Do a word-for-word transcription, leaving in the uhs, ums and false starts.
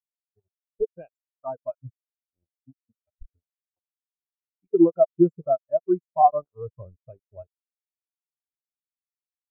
Hit that subscribe button. You can look up just about every spot on Earth on sites like